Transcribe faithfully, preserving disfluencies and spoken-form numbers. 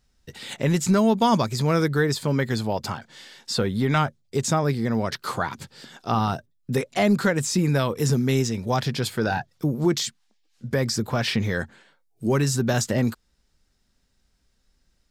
And it's Noah Baumbach. He's one of the greatest filmmakers of all time. So you're not. It's not like you're going to watch crap. Uh, the end credit scene, though, is amazing. Watch it just for that. Which begs the question here: what is the best end?